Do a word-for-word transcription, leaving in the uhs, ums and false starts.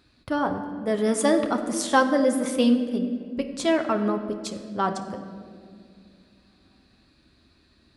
At all, the result of the struggle is the same thing, picture or no picture, logical.